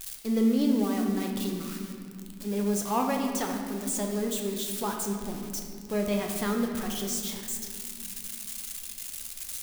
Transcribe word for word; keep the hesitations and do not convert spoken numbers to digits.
In the meanwhile, night came on, and it was already dark when the settlers reached Flotsam Point, where they had found the precious chest.